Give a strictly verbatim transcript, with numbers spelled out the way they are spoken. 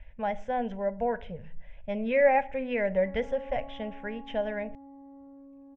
My sons were abortive, and year after year their disaffection for each other increased.